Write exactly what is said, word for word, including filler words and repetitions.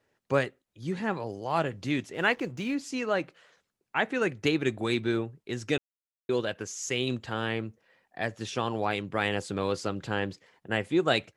but you have a lot of dudes. And I can, do you see like, I feel like David Ugwoegbu is going to build at the same time as Deshaun White and Brian Asamoah sometimes. And I feel like